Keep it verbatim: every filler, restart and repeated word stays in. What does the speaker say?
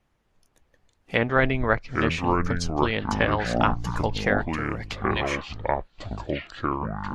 Handwriting recognition Handwriting principally entails optical character recognition. Optical character